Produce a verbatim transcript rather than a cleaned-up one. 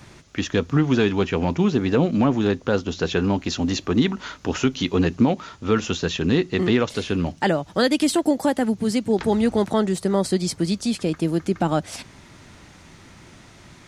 Puisque plus vous avez de voitures ventouses, évidemment, moins vous avez de places de stationnement qui sont disponibles pour ceux qui, honnêtement, veulent se stationner et mmh. payer leur stationnement. Alors, on a des questions concrètes à vous poser pour, pour mieux comprendre justement ce dispositif qui a été voté par...